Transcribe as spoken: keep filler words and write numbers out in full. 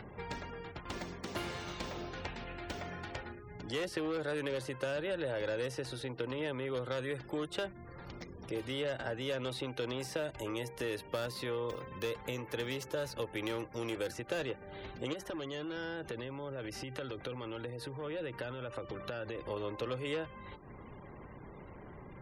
Y S U Radio Universitaria les agradece su sintonía, amigos Radio Escucha, que día a día nos sintoniza en este espacio de entrevistas Opinión Universitaria. En esta mañana tenemos la visita al doctor Manuel de Jesús Joya, decano de la Facultad de Odontología